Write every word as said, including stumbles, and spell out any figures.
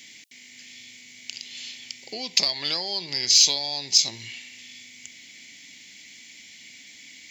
утомленные солнцем.